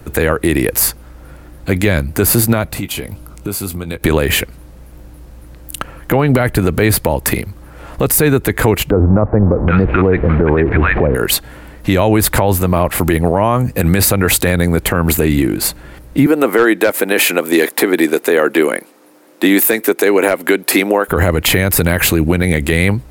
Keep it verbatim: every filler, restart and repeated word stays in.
that they are idiots. Again, this is not teaching. This is manipulation. Going back to the baseball team, let's say that the coach does nothing but manipulate and berate his players. He always calls them out for being wrong and misunderstanding the terms they use, even the very definition of the activity that they are doing. Do you think that they would have good teamwork or have a chance in actually winning a game